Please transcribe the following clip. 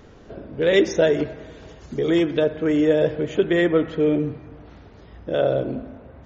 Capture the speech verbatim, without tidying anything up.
Grace, I believe that we uh, we should be able to um,